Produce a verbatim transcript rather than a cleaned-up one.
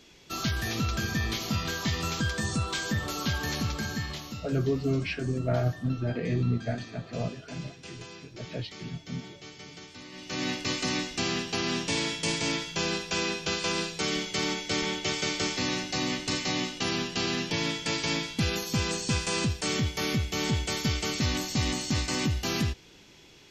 حالا بزرگ شده و از نظر علمی در سطح عالی قرار گرفته و تشکیل خونده.